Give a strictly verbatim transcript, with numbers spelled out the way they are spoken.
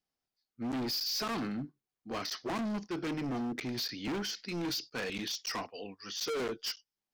Miss Sun was one of the many monkeys used in space travel research.